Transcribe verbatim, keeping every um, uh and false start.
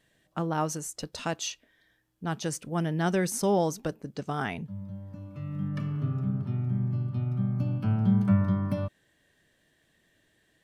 allows us to touch not just one another's souls, but the divine.